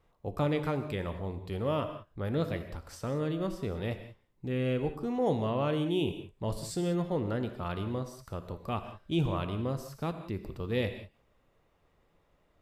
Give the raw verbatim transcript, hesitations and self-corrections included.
お金関係の本っていうのは、まあ、世の中にたくさんありますよね。で、僕も周りに、まあ、おすすめの本何かありますかとか、いい本ありますかっていうことで、